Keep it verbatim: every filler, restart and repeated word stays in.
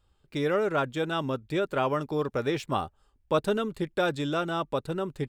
કેરળ રાજ્યના મધ્ય ત્રાવણકોર પ્રદેશમાં પથનમથિટ્ટા જિલ્લાના પથનમથિટ્ટા